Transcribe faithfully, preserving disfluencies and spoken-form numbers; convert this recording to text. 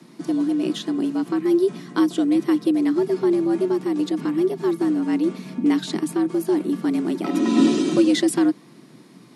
مهم اجتماعی و فرهنگی از جمله تحکیم نهاد خانواده و ترویج فرهنگ فرزندآوری نقش اثرگذار ایفا نماید. پویش سران